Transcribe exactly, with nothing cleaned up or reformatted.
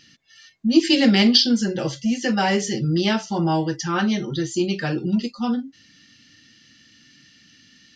Wie viele Menschen sind auf diese Weise im Meer vor Mauretanien oder Senegal umgekommen?